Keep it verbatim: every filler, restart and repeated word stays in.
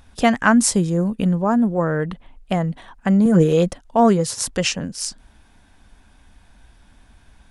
can answer you in one word and annihilate all your suspicions.